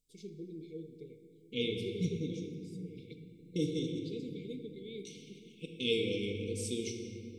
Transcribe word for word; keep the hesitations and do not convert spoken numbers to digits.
مفيش البول المحلول بتاعي. ايوه مش لازم يبقى لينك كمان. ايوه ايوه بس